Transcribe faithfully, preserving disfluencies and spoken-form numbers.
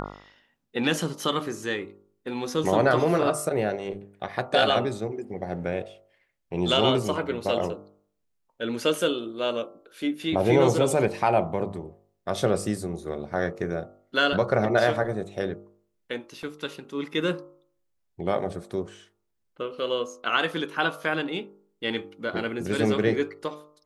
الناس هتتصرف ازاي؟ ما هو المسلسل انا عموما تحفة. اصلا يعني حتى لا العاب لا الزومبيز ما بحبهاش. يعني لا لا، الزومبيز مش انصحك بحبها قوي. بالمسلسل. المسلسل لا لا، في في في بعدين نظرة المسلسل مخت... اتحلب برضو عشرة سيزونز ولا حاجة كده. لا لا، بكره انت انا اي شفت؟ حاجة تتحلب. انت شفت عشان تقول كده؟ لا ما شفتوش. طب خلاص، عارف اللي اتحلب فعلا ايه؟ يعني ب- انا بالنسبة لي ذا بريزون ووكينج ديد بريك. تحفة.